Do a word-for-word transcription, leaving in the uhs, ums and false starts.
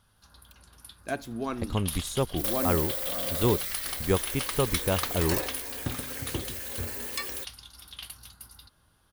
এখন বিশ্বকোষ আৰু য'ত ব্যক্তিত্ব বিকাশ আৰু